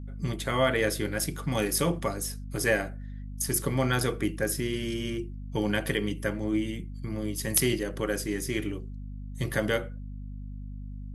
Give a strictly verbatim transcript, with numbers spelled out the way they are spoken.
mucha variación así como de sopas. O sea, eso es como una sopita así o una cremita muy, muy sencilla, por así decirlo. En cambio,